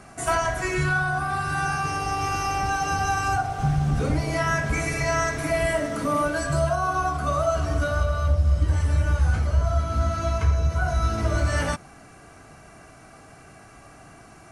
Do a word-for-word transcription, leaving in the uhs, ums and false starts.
दुनिया की आंखें खोल दो खोल दो